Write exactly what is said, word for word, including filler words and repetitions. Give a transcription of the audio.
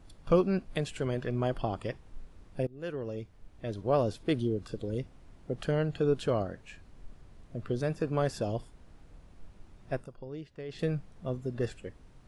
potent instrument in my pocket, I literally, as well as figuratively, returned to the charge, and presented myself at the police station of the district.